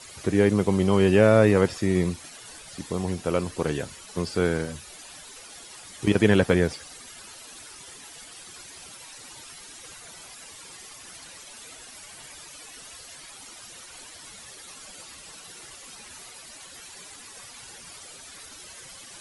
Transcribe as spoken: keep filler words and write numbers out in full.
Me gustaría irme con mi novia allá y a ver si, si podemos instalarnos por allá. Entonces, tú ya tienes la experiencia.